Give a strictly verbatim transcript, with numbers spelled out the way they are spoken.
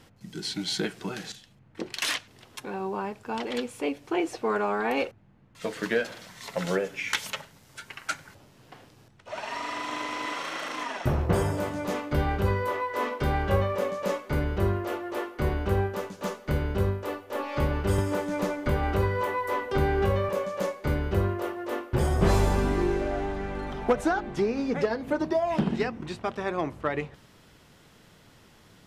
Keep this in a safe place. Oh, I've got a safe place for it, all right. Don't forget, I'm rich. What's up, D? You done for the day? Yep, we're just about to head home, Freddy.